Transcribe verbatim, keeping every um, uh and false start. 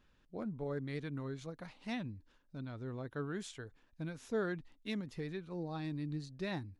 One boy made a noise like a hen, another like a rooster, and a third imitated a lion in his den.